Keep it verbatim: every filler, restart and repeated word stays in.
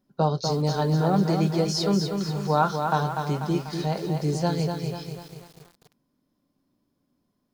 porte généralement délégation de pouvoir par des décrets ou des arrêtés.